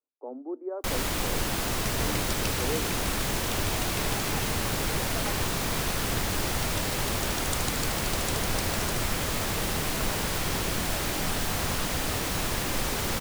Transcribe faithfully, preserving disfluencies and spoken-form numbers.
কম্বোডিয়াৰ